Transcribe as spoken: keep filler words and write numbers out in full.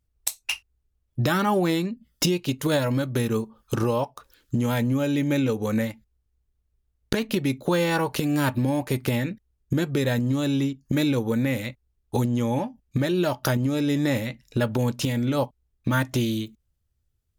Dano weng tye ki twero me bedo rok nyo anywali me lobone. Pe kibi kwero ki ngat mo keken me bedo anywali me lobone onyo me loko anywaline labongo tyen lok matir.